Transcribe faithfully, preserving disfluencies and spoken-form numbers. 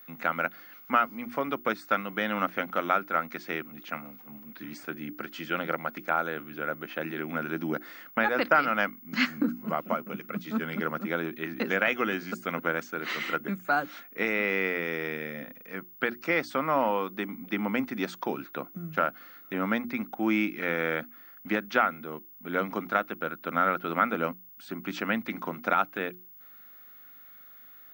in camera, ma in fondo poi stanno bene una a fianco all'altra, anche se diciamo dal punto di vista di precisione grammaticale bisognerebbe scegliere una delle due, ma in ma realtà perché? non è ma poi, poi le precisioni grammaticali, esatto. Le regole esistono per essere contraddette. Infatti. E, e perché sono dei, dei momenti di ascolto, mm. cioè dei momenti in cui eh, viaggiando le ho incontrate, per tornare alla tua domanda, le ho semplicemente incontrate